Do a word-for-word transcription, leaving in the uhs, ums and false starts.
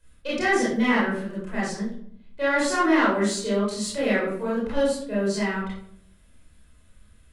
It doesn't matter for the present. There are some hours still to spare before the post goes out.